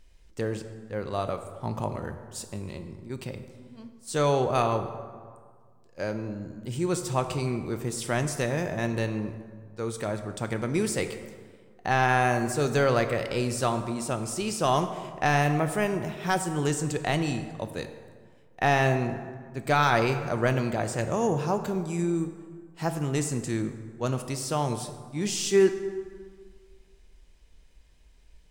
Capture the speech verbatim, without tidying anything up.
there's there are a lot of Hong Kongers in, in U K. Mm-hmm. So uh, um, he was talking with his friends there, and then those guys were talking about music. And so they're like a A song, B song, C song, and my friend hasn't listened to any of it. And the guy, a random guy, said, "Oh, how come you haven't listened to one of these songs? You should